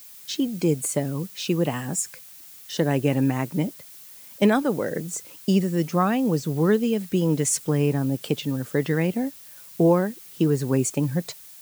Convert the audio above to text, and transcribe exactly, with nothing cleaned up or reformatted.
she did so, she would ask, "Should I get a magnet?" In other words, either the drawing was worthy of being displayed on the kitchen refrigerator, or he was wasting her time.